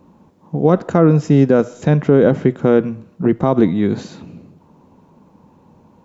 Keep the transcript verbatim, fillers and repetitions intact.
What currency does Central African Republic use?